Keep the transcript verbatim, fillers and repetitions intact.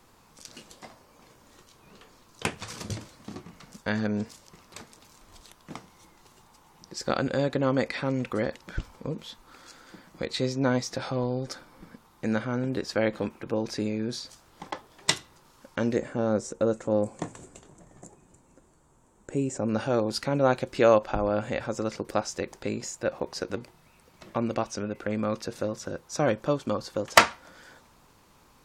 Um, it's got an ergonomic hand grip, oops, which is nice to hold in the hand. It's very comfortable to use, and it has a little piece on the hose, kind of like a Pure Power. It has a little plastic piece that hooks at the on the bottom of the pre-motor filter, sorry, post-motor filter.